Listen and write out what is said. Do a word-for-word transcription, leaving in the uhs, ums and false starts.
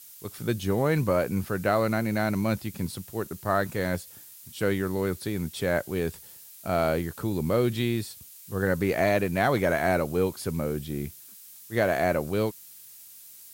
look for the join button. For one dollar and ninety-nine cents a month, you can support the podcast and show your loyalty in the chat with uh, your cool emojis. We're going to be added. Now we got to add a Wilkes emoji. We got to add a Wilkes.